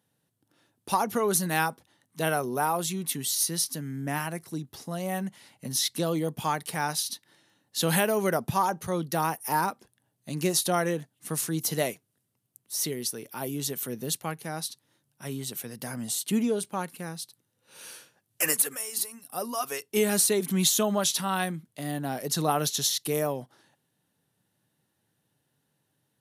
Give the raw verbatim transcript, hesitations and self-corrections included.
PodPro is an app that allows you to systematically plan and scale your podcast. So head over to podpro dot app and get started for free today. Seriously, I use it for this podcast. I use it for the Diamond Studios podcast. And it's amazing. I love it. It has saved me so much time, and uh, it's allowed us to scale